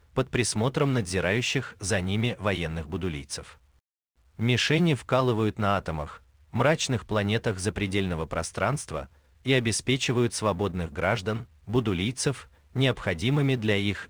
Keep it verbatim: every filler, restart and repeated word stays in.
под присмотром надзирающих за ними военных будулийцев. Мишени вкалывают на атомах, мрачных планетах запредельного пространства и обеспечивают свободных граждан, будулийцев, необходимыми для их